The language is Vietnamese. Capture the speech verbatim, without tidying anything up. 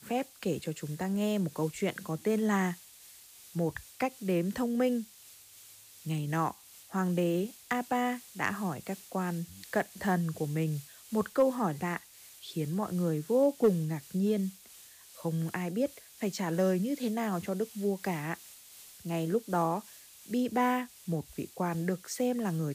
phép kể cho chúng ta nghe một câu chuyện có tên là Một cách đếm thông minh. Ngày nọ, Hoàng đế Apa đã hỏi các quan cận thần của mình một câu hỏi lạ khiến mọi người vô cùng ngạc nhiên. Không ai biết phải trả lời như thế nào cho đức vua cả. Ngay lúc đó, Biba, một vị quan được xem là người